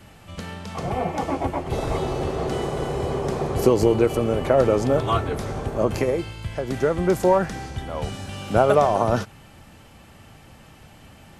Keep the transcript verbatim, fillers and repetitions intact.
Feels a little different than a car, doesn't it? A lot different. Okay. Have you driven before? No. Not at all, huh?